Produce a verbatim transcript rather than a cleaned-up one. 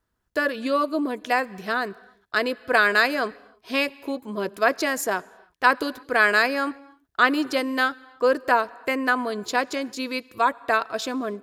तर योग म्हटल्यार ध्यान आनी प्राणायम हें खूब म्हत्वाचें आसा तातूंत प्राणायम आनी जेन्ना करता तेन्ना मनशाचें जिवीत वाडटा अशें म्हण